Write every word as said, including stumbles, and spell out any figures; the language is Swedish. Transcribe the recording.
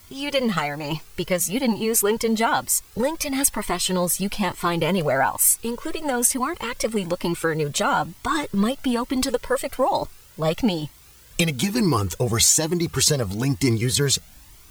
You didn't hire me because you didn't use LinkedIn Jobs. LinkedIn has professionals you can't find anywhere else, including those who aren't actively looking for a new job, but might be open to the perfect role, like me. In a given month, over seventy percent of LinkedIn users